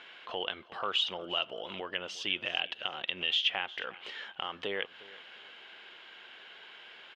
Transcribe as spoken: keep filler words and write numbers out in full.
and personal level, and we're going to see that uh, in this chapter. Um, there.